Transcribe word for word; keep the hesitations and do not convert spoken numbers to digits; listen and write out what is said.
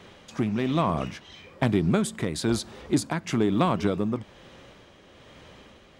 extremely large, and in most cases is actually larger than the